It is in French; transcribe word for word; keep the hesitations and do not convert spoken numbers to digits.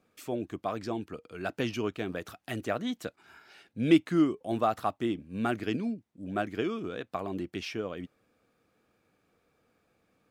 font que, par exemple, la pêche du requin va être interdite, mais qu'on va attraper malgré nous, ou malgré eux, hein, parlant des pêcheurs, évidemment,